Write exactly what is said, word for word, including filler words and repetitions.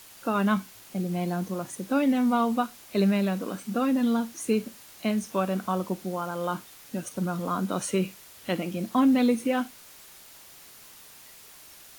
Kaana, eli meillä on tulossa se toinen vauva, eli meillä on tulossa toinen lapsi ensi vuoden alkupuolella, josta me ollaan tosi jotenkin onnellisia.